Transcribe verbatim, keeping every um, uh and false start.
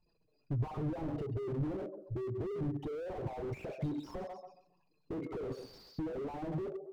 variante de nom de deux lutteurs dans le chapitre Écosse-Irlande